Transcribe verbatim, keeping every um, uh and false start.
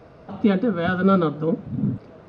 అంటే వేదన అని అర్థం.